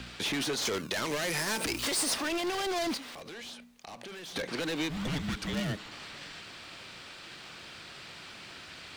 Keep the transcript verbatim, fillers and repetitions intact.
Massachusetts are downright happy. This is spring in New England. Others optimistic. It's going to be